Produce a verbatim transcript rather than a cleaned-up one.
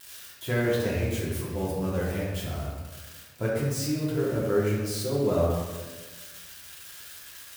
cherished a hatred for both mother and child, but concealed her aversion so well